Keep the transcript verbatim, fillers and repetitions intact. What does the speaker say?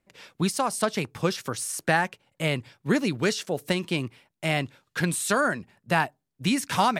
We saw such a push for spec and really wishful thinking and concern that these comics